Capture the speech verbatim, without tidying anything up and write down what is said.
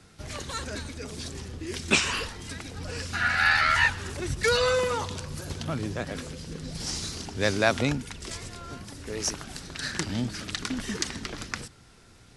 Let's go! What is that? They're laughing? Crazy. Hmm?